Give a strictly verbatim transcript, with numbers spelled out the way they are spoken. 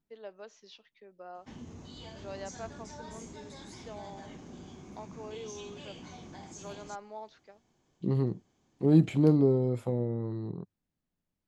là-bas, c'est sûr que bah genre il y a pas forcément de soucis en, en Corée ou au Japon. Genre il y en a moins en tout cas. Mmh. Oui, puis même, enfin.